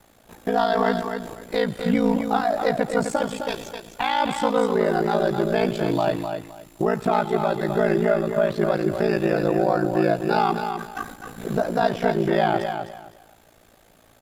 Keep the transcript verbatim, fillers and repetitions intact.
In other words, if you, uh, if it's a substance absolutely in another dimension, like we're talking about the good and you have a question about infinity or the war in Vietnam, th that shouldn't be asked.